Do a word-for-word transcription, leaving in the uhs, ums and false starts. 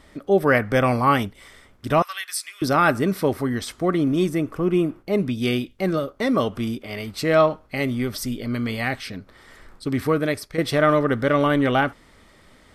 over at BetOnline. Get all the latest news, odds, info for your sporting needs, including N B A, M L B, N H L, and U F C M M A action. So before the next pitch, head on over to BetOnline your laptop.